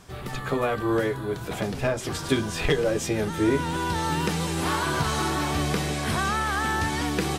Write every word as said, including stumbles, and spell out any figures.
to collaborate with the fantastic students here at I C M P.